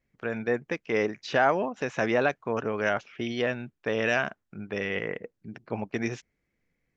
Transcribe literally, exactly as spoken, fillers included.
Sorprendente que el chavo se sabía la coreografía entera de, como quien dice,